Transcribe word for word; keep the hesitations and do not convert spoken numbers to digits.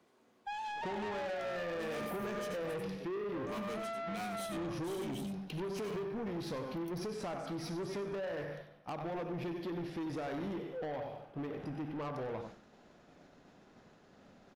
como é, como é, é feio o jogo, que você vê por isso, ó, que você sabe que se você der a bola do jeito que ele fez aí, ó, tentei tomar a bola.